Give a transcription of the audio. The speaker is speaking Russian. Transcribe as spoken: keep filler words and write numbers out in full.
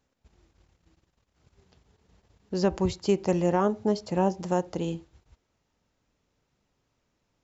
запусти толерантность раз два три